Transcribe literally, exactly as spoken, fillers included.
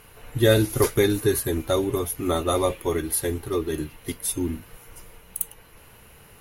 ya el tropel de centauros nadaba por el centro del Tixul.